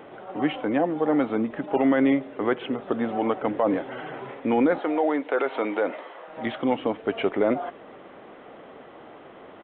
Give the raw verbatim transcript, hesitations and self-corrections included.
Вижте, няма време за никакви промени, вече сме в предизборна кампания. Но днес е много интересен ден. Искрено съм впечатлен.